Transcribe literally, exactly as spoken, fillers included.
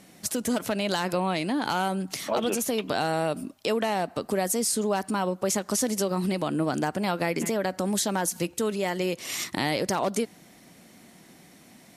वस्तुतर्फ नै लागौँ होइन। अब जस्तै एउटा कुरा चाहिँ सुरुवातमा अब पैसा कसरी जोगाउने भन्नुभन्दा पनि अगाडि चाहिँ एउटा तमु समाज भिक्टोरियाले एउटा अध्ययन